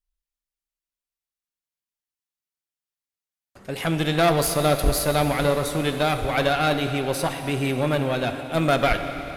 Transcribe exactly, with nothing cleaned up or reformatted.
الحمد لله والصلاة والسلام على رسول الله وعلى آله وصحبه ومن والاه. أما بعد،